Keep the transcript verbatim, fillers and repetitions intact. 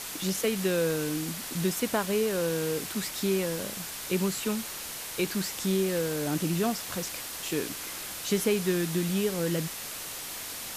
J'essaye de, de séparer euh, tout ce qui est euh, émotion et tout ce qui est euh, intelligence, presque. Je, j'essaye de, de lire la